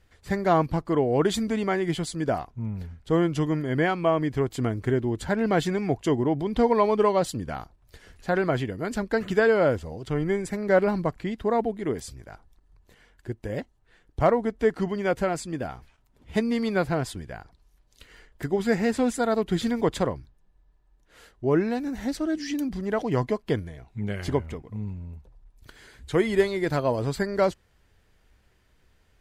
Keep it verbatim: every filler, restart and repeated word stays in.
생각 안팎으로 어르신들이 많이 계셨습니다. 음. 저는 조금 애매한 마음이 들었지만 그래도 차를 마시는 목적으로 문턱을 넘어 들어갔습니다. 차를 마시려면 잠깐 기다려야 해서 저희는 생가를 한 바퀴 돌아보기로 했습니다. 그때 바로 그때 그분이 나타났습니다. 햇님이 나타났습니다. 그곳에 해설사라도 되시는 것처럼 원래는 해설해 주시는 분이라고 여겼겠네요. 네. 직업적으로. 음. 저희 일행에게 다가와서 생가